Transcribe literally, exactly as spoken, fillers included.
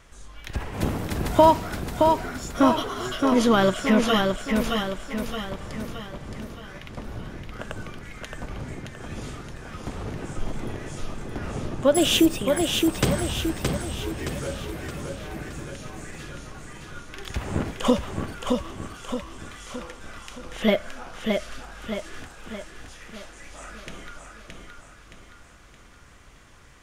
Oh, oh, oh, oh. This is why I love purify, I love purify, I love purify, I love purify, I love purify. What are they shooting? What are they shooting? What are they shooting? What are they shooting? Oh, oh, oh, oh. Flip, flip, flip, flip, flip.